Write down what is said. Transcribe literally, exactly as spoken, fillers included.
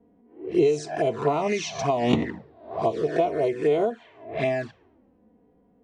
is a brownish tone. I'll put that right there. And